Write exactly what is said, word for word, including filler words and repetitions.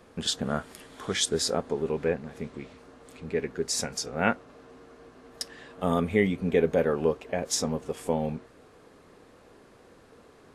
I'm just going to push this up a little bit, and I think we can get a good sense of that. Um, here you can get a better look at some of the foam